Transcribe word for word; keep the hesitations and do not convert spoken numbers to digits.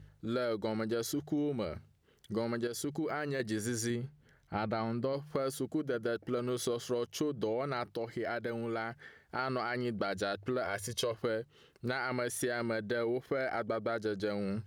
Le gɔmedze suku me. Gɔmedze suku anye dzizizi. Aɖaŋudɔ ƒe sukudede kple nusɔsrɔ̃ tso dɔwɔna tɔxɛ aɖe ŋu la anɔ anyi gbadza kple asitsɔƒe na ame sia ame ɖe woƒe agbagba dzedze ŋu.